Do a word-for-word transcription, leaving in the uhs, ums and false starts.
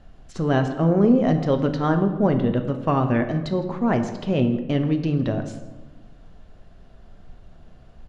to last only until the time appointed of the Father, until Christ came and redeemed us.